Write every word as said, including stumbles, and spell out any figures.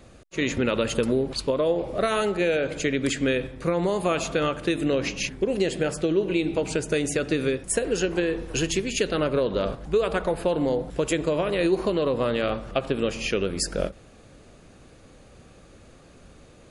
Chcieliśmy nadać temu sporą rangę, chcielibyśmy promować tę aktywność, również miasto Lublin poprzez te inicjatywy. Chcemy, żeby rzeczywiście ta nagroda była taką formą podziękowania i uhonorowania aktywności środowiska.